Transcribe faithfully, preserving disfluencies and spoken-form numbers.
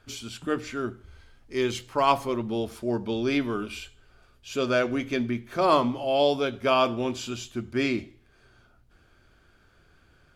The scripture is profitable for believers so that we can become all that God wants us to be.